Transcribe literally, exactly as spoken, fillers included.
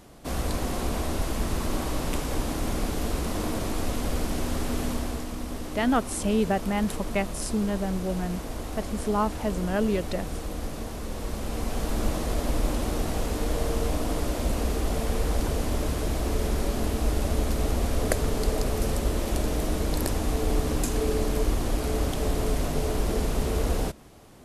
Dare not say that man forgets sooner than woman, that his love has an earlier death.